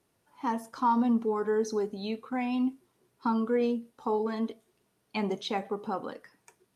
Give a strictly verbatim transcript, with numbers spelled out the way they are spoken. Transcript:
Has common borders with Ukraine, Hungary, Poland and the Czech Republic.